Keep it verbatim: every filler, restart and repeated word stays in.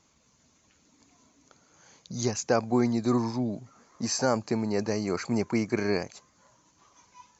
я с тобой не дружу и сам ты мне даешь мне поиграть